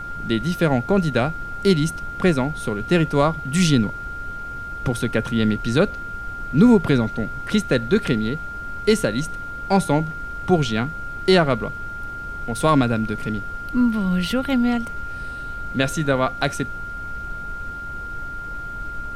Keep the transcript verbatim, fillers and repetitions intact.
les différents candidats et listes présents sur le territoire du Giennois. Pour ce quatrième épisode, nous vous présentons Christelle Decrémier et sa liste Ensemble pour Gien et Arablois. Bonsoir Madame Decrémier. Bonjour Romuald. Merci d'avoir accepté